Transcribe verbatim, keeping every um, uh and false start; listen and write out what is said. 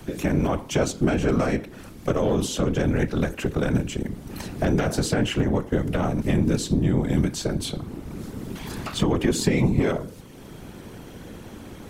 It can not just measure light, but also generate electrical energy. And that's essentially what we have done in this new image sensor. So what you're seeing here